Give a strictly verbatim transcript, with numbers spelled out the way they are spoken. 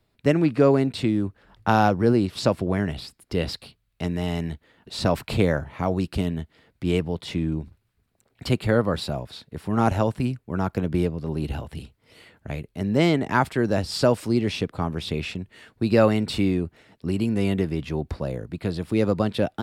Then we go into uh, really self-awareness, DISC, and then self-care, how we can be able to take care of ourselves. If we're not healthy, we're not going to be able to lead healthy, right? And then after the self-leadership conversation, we go into leading the individual player. Because if we have a bunch of